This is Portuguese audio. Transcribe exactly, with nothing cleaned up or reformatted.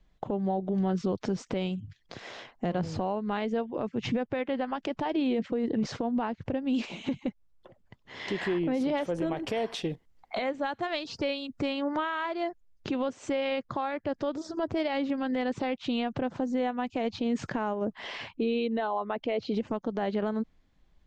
como algumas outras têm. Era Uhum. só, mas eu, eu tive a perda da maquetaria, foi, isso foi um baque pra mim. O que, que é Mas isso? de De fazer resto, maquete? exatamente, tem, tem uma área que você corta todos os materiais de maneira certinha pra fazer a maquete em escala. E não, a maquete de faculdade, ela não